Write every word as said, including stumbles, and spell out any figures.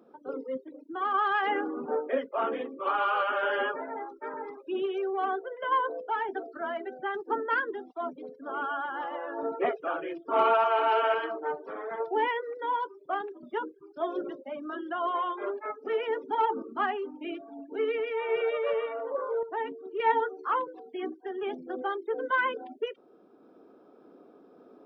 with a smile, his funny smile. He was loved by the privates and commanders for his smile, his funny smile. When a bunch of soldiers came along with a mighty swing, Tex yelled out, "This the little bunch of mine."